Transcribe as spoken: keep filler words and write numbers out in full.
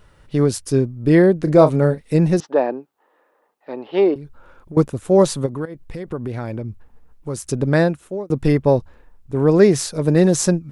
He was to beard the governor in his den, and he, with the force of a great paper behind him, was to demand for the people the release of an innocent